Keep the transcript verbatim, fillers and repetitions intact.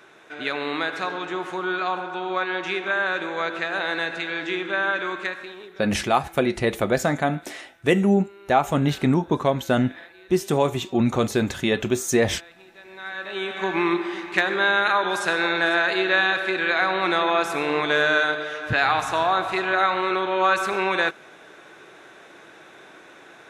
يوم ترجف الأرض والجبال وكانت الجبال كثيبا. Deine Schlafqualität verbessern kann. Wenn du davon nicht genug bekommst, dann bist du häufig unkonzentriert, du bist sehr كما أرسلنا إلى فرعون رسولا فعصى فرعون الرسول